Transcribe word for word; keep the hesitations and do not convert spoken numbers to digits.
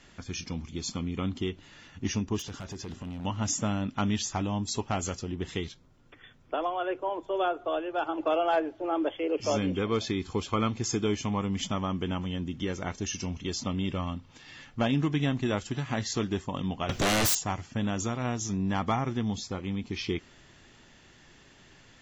ارتش جمهوری اسلامی ایران که ایشون پشت خط تلفنی ما هستن. امیر سلام، صبح حضرت عالی بخیر. سلام علیکم، صبح حضرت عالی و همکاران عزیزتون هم بخیر و شادی. زنده باشید. خوشحالم که صدای شما رو میشنوم به نمایندگی از ارتش جمهوری اسلامی ایران. و این رو بگم که در طول هشت سال دفاع مقدس صرف نظر از نبرد مستقیمی که شکل